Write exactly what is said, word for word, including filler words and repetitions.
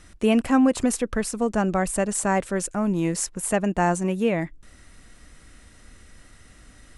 The income which Mister Percival Dunbar set aside for his own use was seven thousand a year.